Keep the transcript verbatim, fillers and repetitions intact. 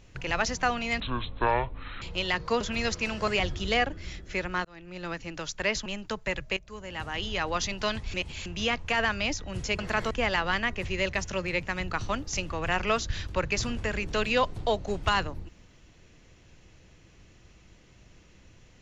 que la base estadounidense está en la costa de Estados Unidos tiene un código de alquiler firmado en mil novecientos tres, un perpetuo de la bahía. Washington envía cada mes un cheque de contrato que a La Habana que Fidel Castro directamente en cajón sin cobrarlos porque es un territorio ocupado.